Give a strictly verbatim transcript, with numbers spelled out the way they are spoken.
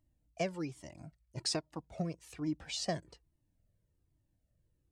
everything except for zero point three percent.